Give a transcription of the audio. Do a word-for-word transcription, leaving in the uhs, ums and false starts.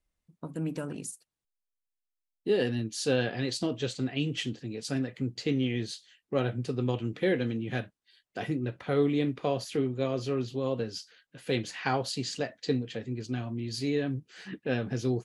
of the Middle East. Yeah, and it's uh, and it's not just an ancient thing; it's something that continues right up into the modern period. I mean, you had, I think, Napoleon passed through Gaza as well. There's a famous house he slept in, which I think is now a museum. Um, has all